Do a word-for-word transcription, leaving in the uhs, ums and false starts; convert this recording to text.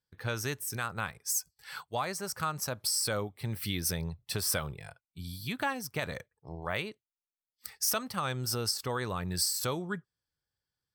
because it's not nice. Why is this concept so confusing to Sonia? You guys get it, right? Sometimes a storyline is so ridiculous